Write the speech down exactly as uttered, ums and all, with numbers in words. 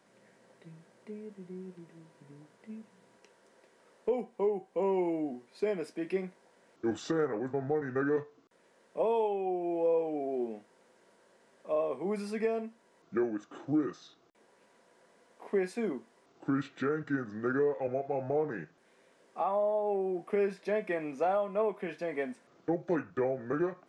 Ho, ho, ho! Santa speaking. Yo, Santa, where's my money, nigga? Oh, oh. Uh, who is this again? Yo, it's Chris. Chris who? Chris Jenkins, nigga. I want my money. Oh, Chris Jenkins. I don't know Chris Jenkins. Don't play dumb, nigga.